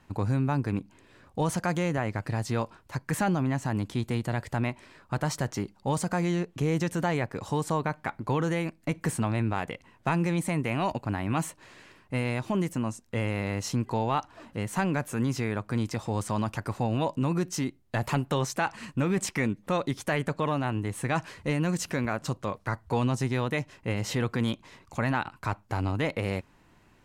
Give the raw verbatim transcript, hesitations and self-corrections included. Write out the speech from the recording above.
ごふん番組、大阪芸大学ラジをたくさんの皆さんに聞いていただくため、私たち大阪芸術大学放送学科ゴールデン X のメンバーで番組宣伝を行います。えー、本日の、えー、進行は、えー、さんがつにじゅうろくにち放送の脚本を野口担当した野口くんと行きたいところなんですが、えー、野口くんがちょっと学校の授業で、えー、収録に来れなかったので、えー